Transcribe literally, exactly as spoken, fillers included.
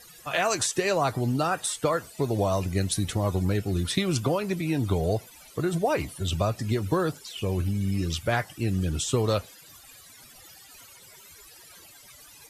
Uh, Alex Stalock will not start for the Wild against the Toronto Maple Leafs. He was going to be in goal, but his wife is about to give birth, so he is back in Minnesota.